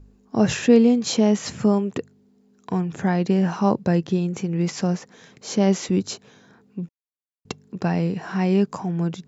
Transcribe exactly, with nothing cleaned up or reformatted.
Australian shares firmed on Friday helped by gains in resource shares which buoyed by higher commodity